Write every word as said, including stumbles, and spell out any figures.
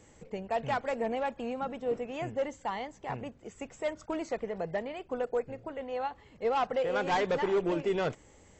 Thing, કારણ કે આપણે ઘણી વાર ટીવીમાં બી જોયું છે કે યસ ધેર ઇઝ સાયન્સ કે આપણી સિક્સ સેન્સ ખુલી શકે છે, બધાની નહીં ખુલે, કોઈકની ખુલે ને એવા એવા આપણે ગાય બકરીઓ બોલતી નથી.